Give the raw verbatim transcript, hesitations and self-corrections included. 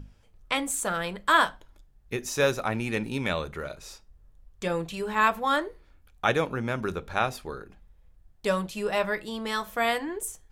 and sign up. It says I need an email address. Don't you have one? I don't remember the password. Don't you ever email friends?